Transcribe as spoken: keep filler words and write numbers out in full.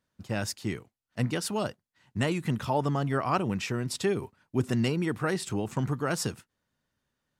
Q. And guess what? Now you can call them on your auto insurance too with the Name Your Price tool from Progressive.